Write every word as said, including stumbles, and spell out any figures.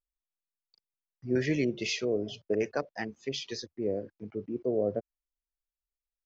Usually the shoals break up and fish disappear into deeper water.